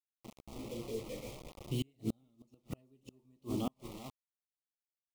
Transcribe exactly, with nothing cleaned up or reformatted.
ये है ना, मतलब प्राइवेट जॉब में तो ना